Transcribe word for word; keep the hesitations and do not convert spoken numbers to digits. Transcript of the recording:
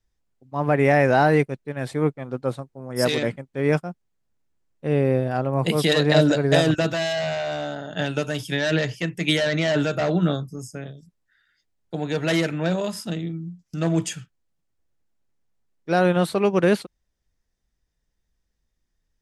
con más variedad de edades y cuestiones así, porque en el Dota son como ya pura Sí, gente vieja, eh, a lo es mejor que podrían el, sacar el ideas. Dota, el Dota en general es gente que ya venía del Dota uno, entonces como que players nuevos, hay no mucho. Claro, y no solo por eso,